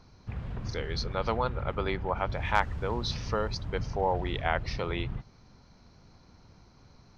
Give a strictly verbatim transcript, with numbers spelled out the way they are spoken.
If there is another one, I believe we'll have to hack those first before we actually